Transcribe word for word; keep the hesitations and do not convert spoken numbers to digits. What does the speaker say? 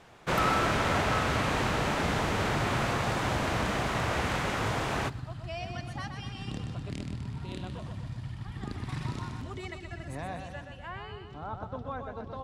Okay, what's happening? Mudi na kita nagsiran di ay. Ah, katungkoy, kaganto.